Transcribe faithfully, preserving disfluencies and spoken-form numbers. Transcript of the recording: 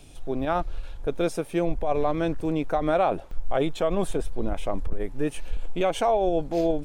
spunea că trebuie să fie un parlament unicameral. Aici nu se spune așa în proiect. Deci e așa o, o